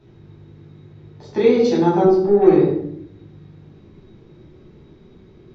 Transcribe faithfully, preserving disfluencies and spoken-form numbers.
встреча на танцполе